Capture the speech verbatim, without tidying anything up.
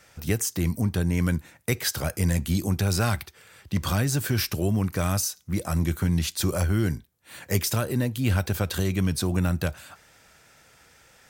jetzt dem Unternehmen Extra Energie untersagt, die Preise für Strom und Gas wie angekündigt zu erhöhen. Extra Energie hatte Verträge mit sogenannter